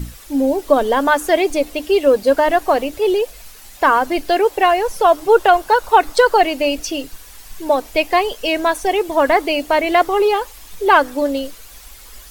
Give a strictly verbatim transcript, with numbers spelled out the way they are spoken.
ମୁଁ ଗଲା ମାସରେ ଯେତିକି ରୋଜଗାର କରିଥିଲି ତା ଭିତରୁ ପ୍ରାୟ ସବୁ ଟଙ୍କା ଖର୍ଚ୍ଚ କରିଦେଇଛି। ମତେ କାଇଁ ଏ ମାସରେ ଭଡ଼ା ଦେଇପାରିଲା ଭଳିଆ ଲାଗୁନି।